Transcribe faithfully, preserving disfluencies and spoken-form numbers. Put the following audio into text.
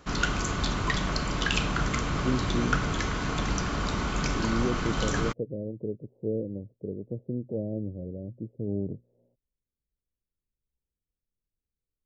Sí, sí. Y el Pikachu lo sacaron, creo que fue, no, creo que fue cinco años, ¿verdad? No estoy seguro.